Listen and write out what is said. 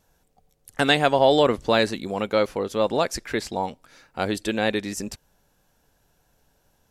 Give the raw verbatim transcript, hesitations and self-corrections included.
And they have a whole lot of players that you want to go for as well. The likes of Chris Long, uh, who's donated his entire